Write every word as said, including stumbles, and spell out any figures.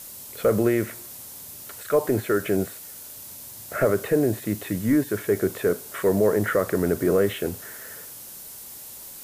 So I believe sculpting surgeons have a tendency to use the phaco tip for more intraocular manipulation.